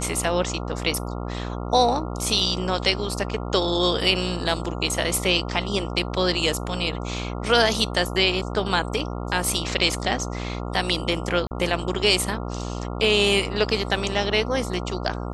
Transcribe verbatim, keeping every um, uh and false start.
ese saborcito fresco. O si no te gusta que todo en la hamburguesa esté caliente, podrías poner rodajitas de tomate así frescas también dentro de la hamburguesa. Eh, lo que yo también le agrego es lechuga.